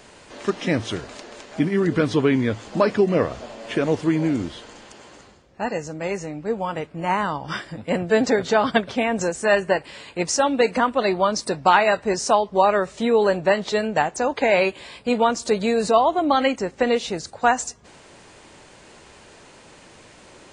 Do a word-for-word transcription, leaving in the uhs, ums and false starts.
for cancer. In Erie, Pennsylvania, Mike O'Mara, Channel three News. That is amazing. We want it now. Inventor John Kansas says that if some big company wants to buy up his saltwater fuel invention, that's okay. He wants to use all the money to finish his quest